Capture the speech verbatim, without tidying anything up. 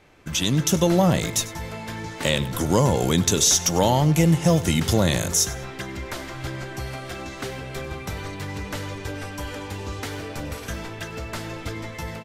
Into the light and grow into strong and healthy plants.